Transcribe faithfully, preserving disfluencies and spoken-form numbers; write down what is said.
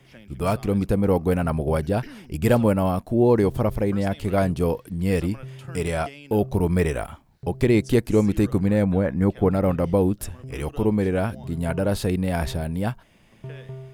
thutha wa kilomita mirongo ina na mugwanja igira mwena waku urio barabara-ini ya Kiganjo Nyeri iria ukurumirira. Ukirikia kilomita ikumi na imwe ni ukuona roundabout iria ukurumirira nginya daraca-ini ya Chania